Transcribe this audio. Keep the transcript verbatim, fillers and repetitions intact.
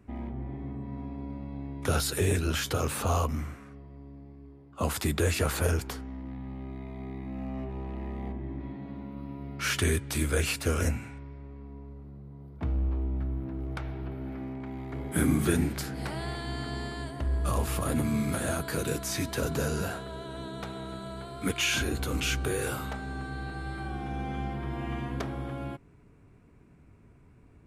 das Edelstahlfarben auf die Dächer fällt, steht die Wächterin im Wind auf einem Erker der Zitadelle mit Schild und Speer.